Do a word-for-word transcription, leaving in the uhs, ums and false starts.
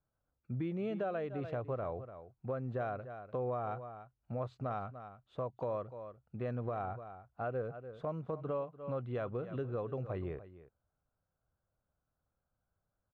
बिनि दालाय दैसाफोराव बंजार, तवा, मसना, शकर, देनवा आरो सोनभद्र नदियाबो लोगोआव दंफायो।